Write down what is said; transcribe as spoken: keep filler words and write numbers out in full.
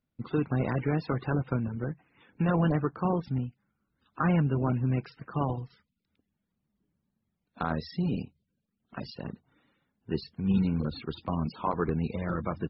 include my address or telephone number, no one ever calls me. I am the one who makes the calls. I see, I said. This meaningless response hovered in the air above the